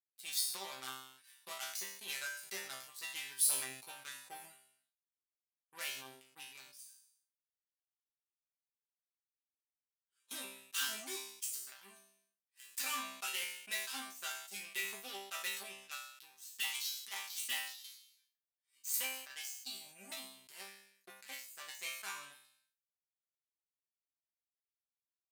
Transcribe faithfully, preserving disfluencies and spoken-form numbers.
Tyskbarna har accepterat denna procedur som en konvention. Raymond Williams. Hon paniksprang, trampade med pansartyngder på våta betongplattor. Splash, splash, splash. Svettades i mängder och pressade sig framåt.